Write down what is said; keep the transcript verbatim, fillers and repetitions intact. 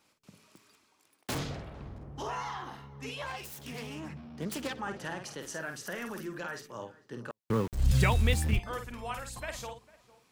The Ice King! Didn't you get my text? It said I'm staying with you guys. Well, didn't go through. Don't miss the Earth and Water special